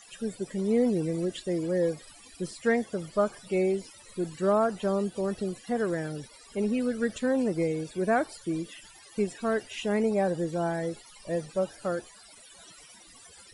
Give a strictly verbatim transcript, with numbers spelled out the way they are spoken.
which was the communion in which they lived. The strength of Buck's gaze would draw John Thornton's head around, and he would return the gaze without speech, his heart shining out of his eyes as Buck's heart